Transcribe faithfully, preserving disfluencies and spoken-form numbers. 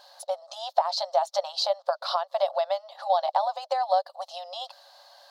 It's been the fashion destination for confident women who want to elevate their look with unique